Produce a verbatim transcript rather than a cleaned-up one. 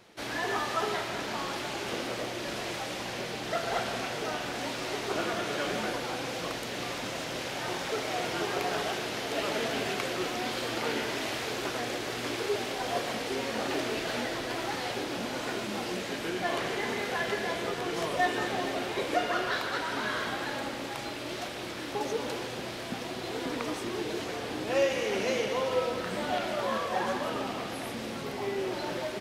Hey, hey, oh.